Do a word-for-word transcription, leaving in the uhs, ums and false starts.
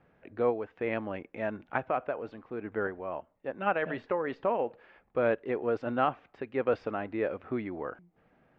go with family, and I thought that was included very well. Not every story is told, but it was enough to give us an idea of who you were.